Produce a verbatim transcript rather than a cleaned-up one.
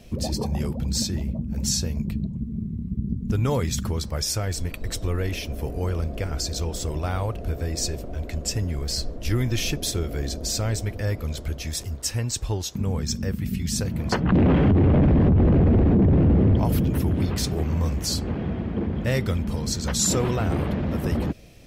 exist in the open sea and sink. The noise caused by seismic exploration for oil and gas is also loud, pervasive, and continuous. During the ship surveys, seismic airguns produce intense pulsed noise every few seconds, often for weeks or months. Airgun pulses are so loud that they can